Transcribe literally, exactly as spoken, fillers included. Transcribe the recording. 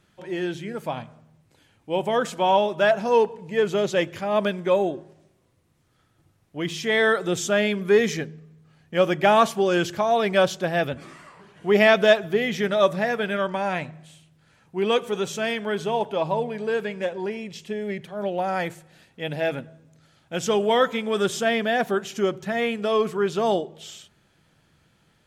is unifying? Well, first of all, that hope gives us a common goal. We share the same vision. You know, the gospel is calling us to heaven. We have that vision of heaven in our minds. We look for the same result, a holy living that leads to eternal life in heaven. And so working with the same efforts to obtain those results